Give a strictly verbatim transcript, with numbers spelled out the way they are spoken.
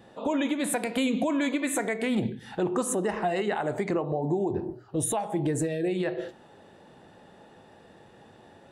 كله يجيب السكاكين، كله يجيب السكاكين. القصه دي حقيقيه على فكره، موجوده. الصحف الجزائريه